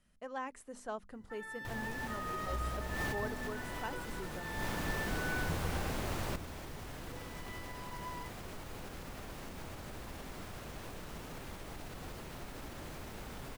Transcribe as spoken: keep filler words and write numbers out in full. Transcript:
It lacks the self-complacent unreasonableness of the Board of Works classicism.